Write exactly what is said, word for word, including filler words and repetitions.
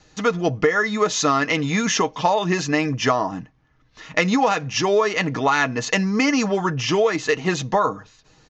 Elizabeth will bear you a son, and you shall call his name John. And you will have joy and gladness, and many will rejoice at his birth.